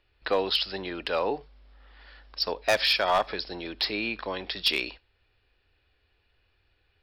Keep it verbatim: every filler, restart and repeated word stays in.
goes to the new Do. So F sharp is the new T going to G.